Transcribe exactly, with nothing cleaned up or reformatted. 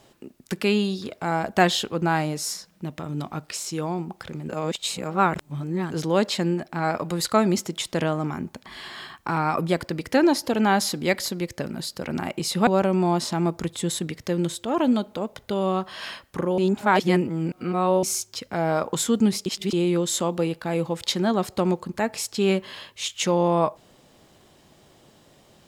Такий е, теж одна із, напевно, аксіом кримінального злочин е, обов'язково містить чотири елементи. Е, об'єкт – об'єктивна сторона, суб'єкт – суб'єктивна сторона. І сьогодні говоримо саме про цю суб'єктивну сторону, тобто про е, осудність тієї особи, яка його вчинила в тому контексті, що